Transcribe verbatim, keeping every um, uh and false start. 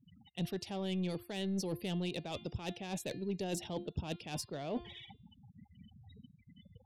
and for telling your friends or family about the podcast. That really does help the podcast grow.